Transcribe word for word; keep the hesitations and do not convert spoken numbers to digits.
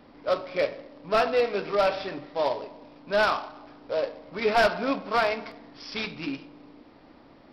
Okay, my name is Russian Folly. Now, uh, we have new prank C D.